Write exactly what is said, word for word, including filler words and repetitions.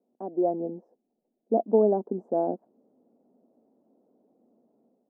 Add the onions. Let boil up and serve.